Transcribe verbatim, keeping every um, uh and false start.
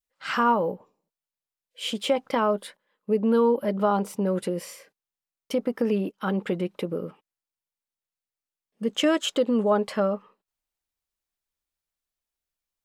How? She checked out with no advance notice, typically unpredictable. The church didn't want her.